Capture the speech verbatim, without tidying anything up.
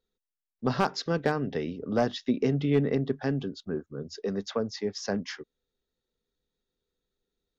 Mahatma Gandhi led the Indian independence movement in the twentieth century.